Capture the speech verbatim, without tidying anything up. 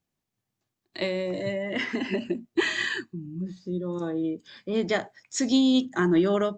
ええ。面白い。え、じゃ、次、あの、ヨーロッ